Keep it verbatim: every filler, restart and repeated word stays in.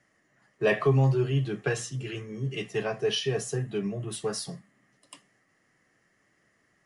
La commanderie de Passy-Grigny était rattachée à celle de Mont-de-Soissons.